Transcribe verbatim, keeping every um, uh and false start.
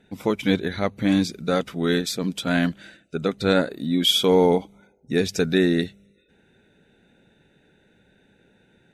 Unfortunately, it happens that way sometimes. The doctor you saw yesterday